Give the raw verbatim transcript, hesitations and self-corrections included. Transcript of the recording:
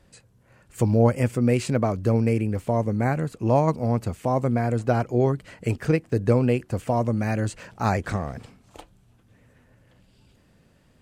For more information about donating to Father Matters, log on to father matters dot org and click the Donate to Father Matters icon.